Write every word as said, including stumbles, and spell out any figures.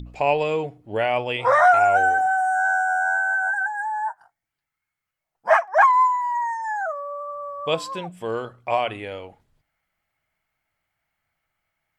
Apollo Rally Owl. Bustin' Fur Audio.